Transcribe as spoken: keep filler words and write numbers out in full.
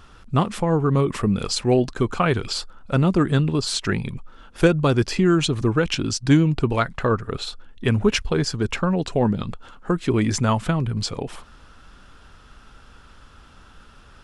Not far remote from this rolled Cocytus, another endless stream, fed by the tears of the wretches doomed to black Tartarus, in which place of eternal torment Hercules now found himself.